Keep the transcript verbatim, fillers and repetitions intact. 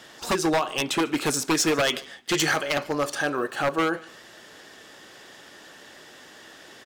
plays a lot into it, because it's basically like, did you have ample enough time to recover?